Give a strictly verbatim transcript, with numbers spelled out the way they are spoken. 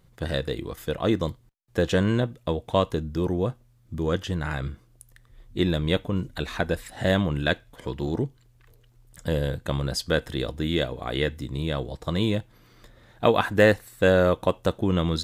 فهذا يوفر أيضا. تجنب أوقات الذروة بوجه عام إن لم يكن الحدث هام لك حضوره كمناسبات رياضية أو أعياد دينية أو وطنية أو أحداث قد تكون